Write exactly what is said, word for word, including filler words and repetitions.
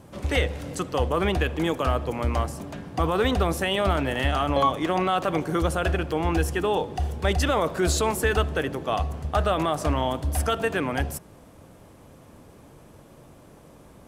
でちょっとバドミントンやってみようかなと思います。まあ、バドミントン専用なんでね、あのいろんな多分工夫がされてると思うんですけど、まあ、一番はクッション性だったりとか、あとはまあその使っててのね